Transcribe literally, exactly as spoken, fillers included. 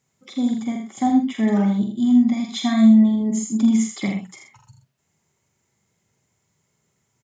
Located centrally in the Chinese district.